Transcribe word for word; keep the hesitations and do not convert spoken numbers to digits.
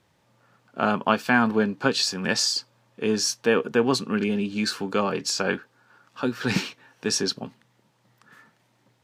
um, I found when purchasing this is there there wasn't really any useful guides, so hopefully this is one.